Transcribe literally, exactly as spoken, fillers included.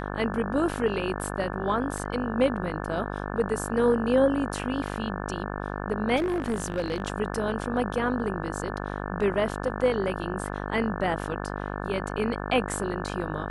and Brebeuf relates that once in midwinter, with the snow nearly three feet deep, the men of his village returned from a gambling visit, bereft of their leggings and barefoot, yet in excellent humor.